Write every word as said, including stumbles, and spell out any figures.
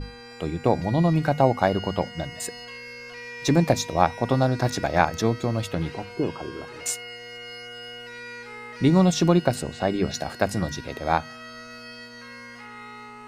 というと、物の見方を変えることなんです。自分たちとは異なる立場や状況の人に助けを借りるわけです。リンゴの搾りかすを再利用したふたつの事例では、